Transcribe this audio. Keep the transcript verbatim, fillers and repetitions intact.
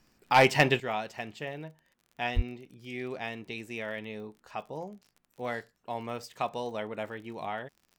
I tend to draw attention, and you and Daisy are a new couple, or almost couple, or whatever you are.